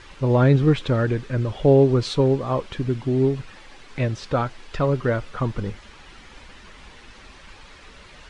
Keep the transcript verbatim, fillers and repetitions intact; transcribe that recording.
The lines were started, and the whole was sold out to the Gould and Stock Telegraph Company.